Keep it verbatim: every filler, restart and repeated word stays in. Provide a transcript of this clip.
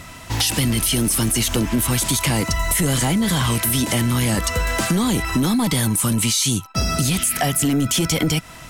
Spendet vierundzwanzig Stunden Feuchtigkeit. Für reinere Haut wie erneuert. Neu, Normaderm von Vichy. Jetzt als limitierte Entdeckung.